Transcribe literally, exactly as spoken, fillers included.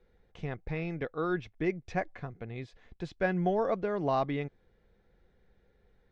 campaign to urge big tech companies to spend more of their lobbying